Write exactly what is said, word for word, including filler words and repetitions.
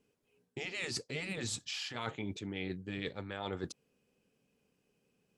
It is, it is shocking to me the amount of attention